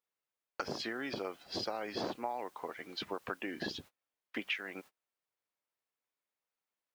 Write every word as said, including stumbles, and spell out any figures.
A series of size small recordings were produced, featuring